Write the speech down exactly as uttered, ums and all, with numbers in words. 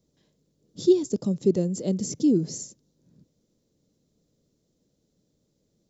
He has the confidence and the skills.